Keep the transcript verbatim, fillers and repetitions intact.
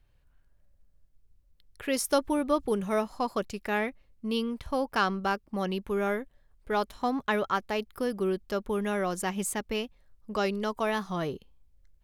খ্ৰীষ্টপূৰ্ব পোন্ধৰ শ শতিকাৰ নিংথৌ কাংবাক মণিপুৰৰ প্ৰথম আৰু আটাইতকৈ গুৰুত্বপূৰ্ণ ৰজা হিচাপে গণ্য কৰা হয়।